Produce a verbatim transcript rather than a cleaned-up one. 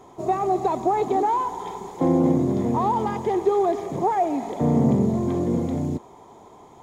Fellas are breaking up. All I can do is praise it.